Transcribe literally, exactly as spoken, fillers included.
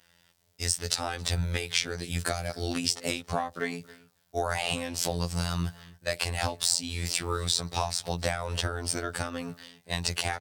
is the time to make sure that you've got at least a property or a handful of them that can help see you through some possible downturns that are coming and to capture